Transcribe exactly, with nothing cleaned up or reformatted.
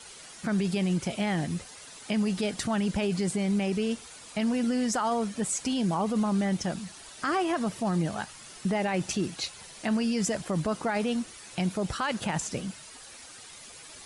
from beginning to end. And we get twenty pages in maybe, and we lose all of the steam, all the momentum. I have a formula that I teach, and we use it for book writing and for podcasting.